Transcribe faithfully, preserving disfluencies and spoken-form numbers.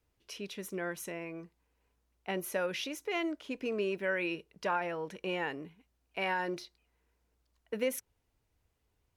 teaches nursing. And so she's been keeping me very dialed in. And this